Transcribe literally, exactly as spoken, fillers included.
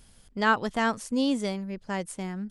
"Not without sneezing," replied Sam.